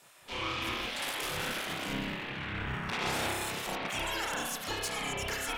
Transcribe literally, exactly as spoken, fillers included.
Spacciare di cose